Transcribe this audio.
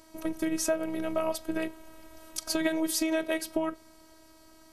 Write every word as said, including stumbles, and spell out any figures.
zero point three seven million barrels per day. So again, we've seen it export